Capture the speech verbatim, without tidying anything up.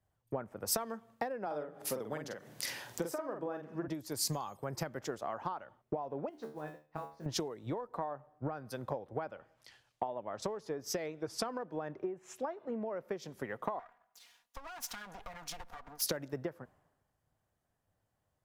one for the summer and another for the winter. The summer blend reduces smog when temperatures are hotter, while the winter blend helps ensure your car runs in cold weather. All of our sources say the summer blend is slightly more efficient for your car. The last time the Energy Department studied the difference